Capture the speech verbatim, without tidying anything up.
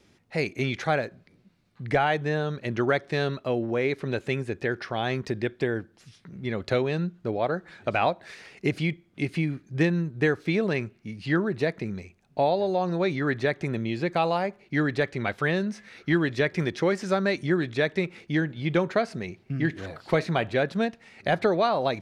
Hey, and you try to guide them and direct them away from the things that they're trying to dip their, you know, toe in the water about. If you, if you, then they're feeling you're rejecting me. All along the way, you're rejecting the music I like. You're rejecting my friends. You're rejecting the choices I make. You're rejecting, you're, you don't trust me. You're yes. questioning my judgment. After a while, like